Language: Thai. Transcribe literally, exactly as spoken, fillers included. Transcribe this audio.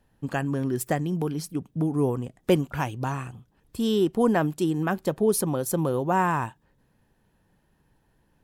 การเมืองหรือ Standing Policy Bureau เนี่ยเป็นใครบ้างที่ผู้นำจีนมักจะพูดเสมอๆว่า